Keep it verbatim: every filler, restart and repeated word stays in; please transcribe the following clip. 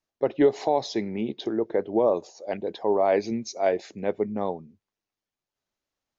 But you're forcing me to look at wealth and at horizons I've never known.